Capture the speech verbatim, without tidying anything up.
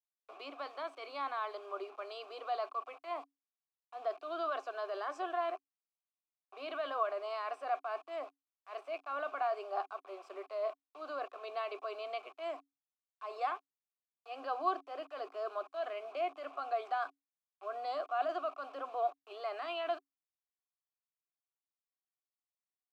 பீர்பல் தான் சரியான ஆளுன்னு முடிவு பண்ணி பீர்பலை கூப்பிட்டு அந்த தூதுவர் சொன்னதெல்லாம் சொல்றாரு. பீர்பல் உடனே அரசரை பார்த்து, அரசே கவலைப்படாதீங்க அப்படின்னு சொல்லிட்டு தூதுவருக்கு முன்னாடி போய் நின்னுக்கிட்டு, ஐயா, எங்க ஊர் தெருக்களுக்கு மொத்தம் ரெண்டே திருப்பங்கள் தான். ஒண்ணு வலது பக்கம் திரும்பும், இல்லைன்னா இடது